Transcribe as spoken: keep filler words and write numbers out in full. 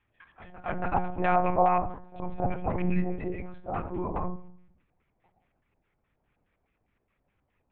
eineinhalb Jahre war, auf seine Familie die X-Statue.